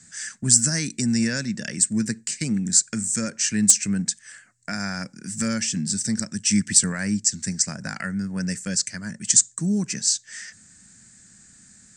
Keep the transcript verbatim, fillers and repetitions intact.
was they, in the early days, were the kings of virtual instrument uh, versions of things like the Jupiter eight and things like that. I remember when they first came out, it was just gorgeous.